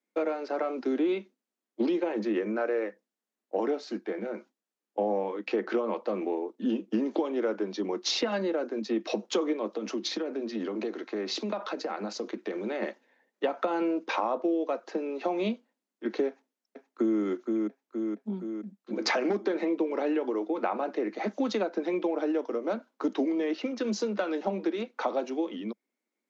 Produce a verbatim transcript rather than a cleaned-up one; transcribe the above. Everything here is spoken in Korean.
특별한 사람들이 우리가 이제 옛날에 어렸을 때는 어, 이렇게 그런 어떤 뭐 인권이라든지 뭐 치안이라든지 법적인 어떤 조치라든지 이런 게 그렇게 심각하지 않았었기 때문에 약간 바보 같은 형이 이렇게 그, 그, 그, 그, 그 잘못된 행동을 하려고 그러고 남한테 이렇게 해코지 같은 행동을 하려고 그러면 그 동네에 힘 좀 쓴다는 형들이 가가지고 이놈